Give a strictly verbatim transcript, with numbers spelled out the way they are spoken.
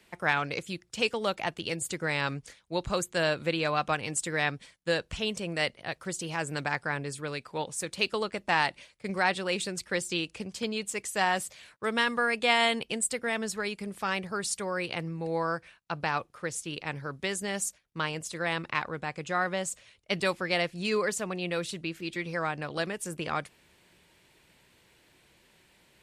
background, if you take a look at the Instagram, we'll post the video up on Instagram. The painting that uh, Christy has in the background is really cool. So take a look at that. Congratulations, Christy. Continued success. Remember, again, Instagram is where you can find her story and more about Christy and her business. My Instagram, at Rebecca Jarvis. And don't forget, if you or someone you know should be featured here on No Limits, is the entrepreneur.